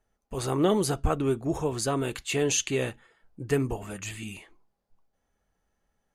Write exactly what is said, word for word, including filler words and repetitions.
"Poza mną zapadły głucho w zamek ciężkie, dębowe drzwi."